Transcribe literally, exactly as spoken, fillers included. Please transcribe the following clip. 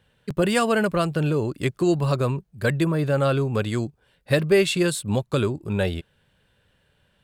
ఈ పర్యావరణ ప్రాంతంలో ఎక్కువ భాగం గడ్డి మైదానాలు మరియు హెర్బేషియస్ మొక్కలు ఉన్నాయి.